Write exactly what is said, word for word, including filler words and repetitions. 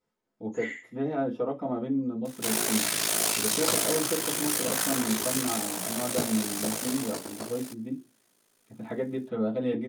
وكانت فيها شراكة ما بين مصر والصين، بس هي كانت أول شركة في مصر أصلًا تصنّع النوع ده من الMachines أو الdevices دي، كانت الحاجات دي بتبقى غالية